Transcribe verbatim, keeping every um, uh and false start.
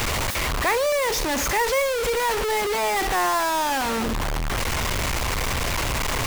Конечно, скажи, интересное ли это?